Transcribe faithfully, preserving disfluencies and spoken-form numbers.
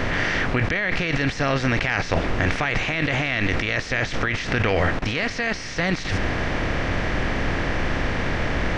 would barricade themselves in the castle and fight hand-to-hand if the S S breached the door. The S S sensed